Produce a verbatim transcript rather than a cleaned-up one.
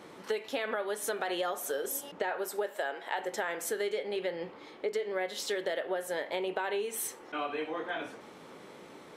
the camera was somebody else's that was with them at the time, so they didn't even, it didn't register that it wasn't anybody's. No, they were kind of